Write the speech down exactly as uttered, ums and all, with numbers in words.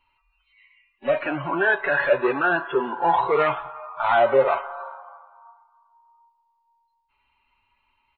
لكن هناك خادمات أخرى عابرة.